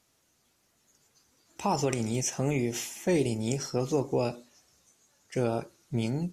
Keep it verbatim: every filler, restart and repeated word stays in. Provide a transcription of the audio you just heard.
帕索里尼曾与费里尼合作过着名